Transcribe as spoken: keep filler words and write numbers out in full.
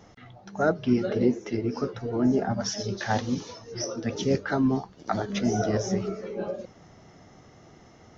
twabwiye Directeur ko tubonye abasirikari dukekamo abacengezi